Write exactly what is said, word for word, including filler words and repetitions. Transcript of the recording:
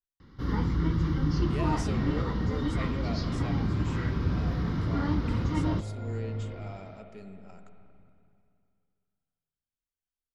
Yeah, so we're, we're excited about this acquisition uh, from self-storage uh, up in uh,